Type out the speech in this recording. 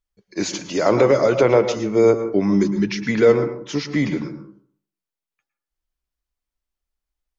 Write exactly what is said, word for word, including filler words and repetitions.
ist die andere Alternative, um mit Mitspielern zu spielen.